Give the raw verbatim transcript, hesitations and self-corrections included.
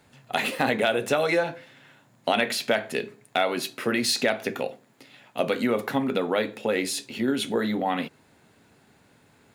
I, I got to tell you, unexpected. I was pretty skeptical, uh, but you have come to the right place. Here's where you want to